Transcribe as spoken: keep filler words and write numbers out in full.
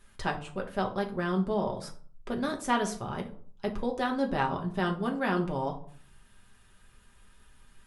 touched what felt like round balls, but not satisfied, I pulled down the bow and found one round ball